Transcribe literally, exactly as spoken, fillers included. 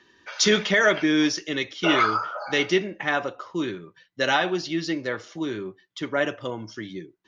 Two caribous in a queue, they didn't have a clue that I was using their flu to write a poem for you.